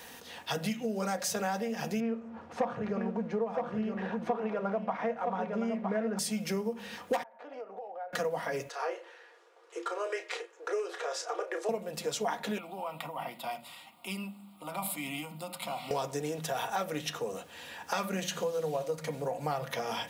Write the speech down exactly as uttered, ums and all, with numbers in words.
هدي أو وناك سنادي هدي فخري جل جرو فخري فخري جل جبحي أما هدي مال سيجوجو واحد كل يوم لقوا عن كروحي تاي economic growth كاس أما development كاس واحد كل يوم لقوا عن كروحي تاي إن لقى فيريو ضد كا مواطنين تا average كودا average كودا نوادت كمرق مالك